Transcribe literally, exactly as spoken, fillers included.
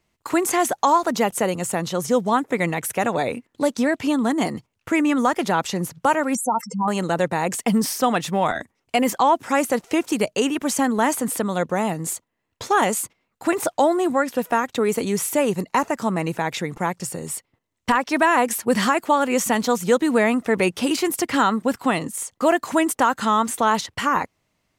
Quince has all the jet-setting essentials you'll want for your next getaway, like European linen, premium luggage options, buttery soft Italian leather bags, and so much more. And is all priced at fifty to eighty percent less than similar brands. Plus, Quince only works with factories that use safe and ethical manufacturing practices. Pack your bags with high-quality essentials you'll be wearing for vacations to come with Quince. Go to quince.com slash pack